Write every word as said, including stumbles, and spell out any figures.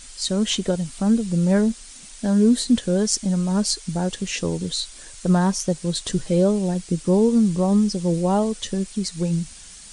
So she got in front of the mirror and loosened hers in a mass about her shoulders, the mass that was to hail like the golden bronze of a wild turkey's wing.